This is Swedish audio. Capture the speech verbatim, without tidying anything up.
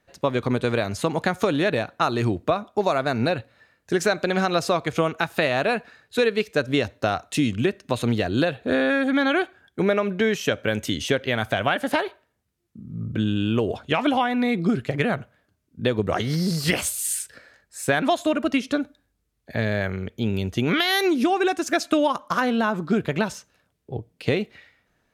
vad vi har kommit överens om och kan följa det allihopa och vara vänner. Till exempel när vi handlar saker från affärer så är det viktigt att veta tydligt vad som gäller. Eh, hur menar du? Jo, men om du köper en t-shirt i en affär, vad är det för färg? Blå. Jag vill ha en gurkagrön. Det går bra. Yes! Sen, vad står det på t-shirten? Um, ingenting. Men jag vill att det ska stå I love gurkaglass. Okej. Okay.